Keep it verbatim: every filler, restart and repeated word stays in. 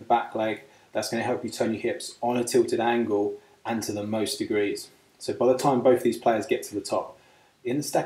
back leg. That's going to help you turn your hips on a tilted angle and to the most degrees. So by the time both these players get to the top, in the stack